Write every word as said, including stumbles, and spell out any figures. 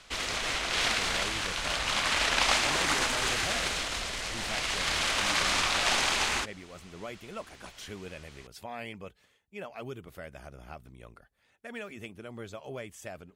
Maybe it wasn't the right thing. Look, I got through it and everything was fine, but, you know, I would have preferred to have them younger. Let me know what you think. The number is oh eight seven,